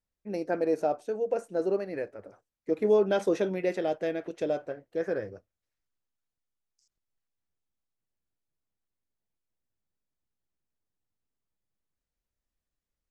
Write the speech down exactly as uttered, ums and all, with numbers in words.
नहीं था मेरे हिसाब से, वो बस नजरों में नहीं रहता था, क्योंकि वो ना सोशल मीडिया चलाता है ना कुछ चलाता है, कैसे रहेगा।